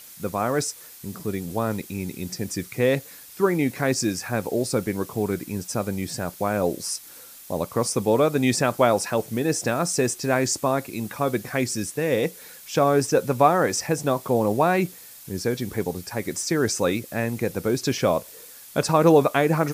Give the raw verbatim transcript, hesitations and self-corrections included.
the virus, including one in intensive care. Three new cases have also been recorded in southern New South Wales. While across the border, the New South Wales Health Minister says today's spike in COVID cases there shows that the virus has not gone away and is urging people to take it seriously and get the booster shot. A total of eight hundred